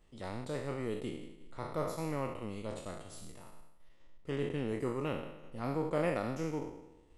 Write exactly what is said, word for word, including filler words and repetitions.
양자 협의회 뒤 각각 성명을 통해 이같이 밝혔습니다. 필리핀 외교부는 양국 간의 남중국